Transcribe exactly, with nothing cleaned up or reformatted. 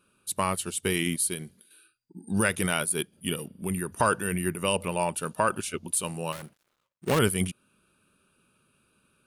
sponsor space and recognize that, you know, when you're a partner and you're developing a long-term partnership with someone, one of the things